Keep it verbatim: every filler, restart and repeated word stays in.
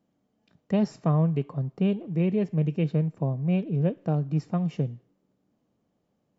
Tests found they contained various medication for male erectile dysfunction.